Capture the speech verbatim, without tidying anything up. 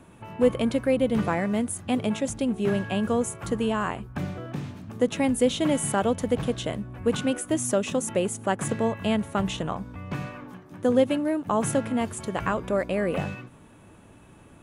with integrated environments and interesting viewing angles to the eye. The transition is subtle to the kitchen, which makes this social space flexible and functional. The living room also connects to the outdoor area,